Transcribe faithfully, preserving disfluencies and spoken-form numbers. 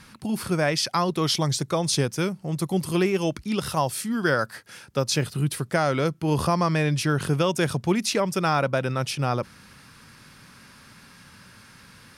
proefgewijs auto's langs de kant zetten om te controleren op illegaal vuurwerk. Dat zegt Ruud Verkuilen, programmamanager geweld tegen politieambtenaren bij de Nationale